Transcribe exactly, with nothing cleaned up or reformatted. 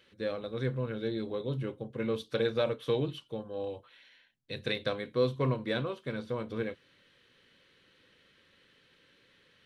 De, hablando así de promociones de videojuegos, yo compré los tres Dark Souls como en treinta mil pesos colombianos, que en este momento serían